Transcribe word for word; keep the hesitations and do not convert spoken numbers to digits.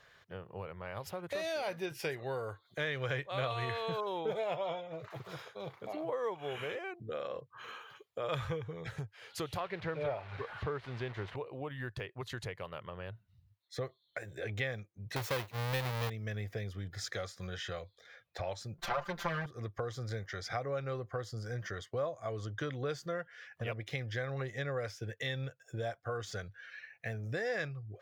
Uh, what, am I outside the trust? Yeah, I did say were. Anyway, oh, no. That's horrible, man. No. Uh, so talk in terms yeah. of person's interest. What, what are your take? What's your take on that, my man? So again, just like many, many, many things we've discussed on this show, talk in, talk in terms of the person's interest. How do I know the person's interest? Well, I was a good listener and yep. I became generally interested in that person. And then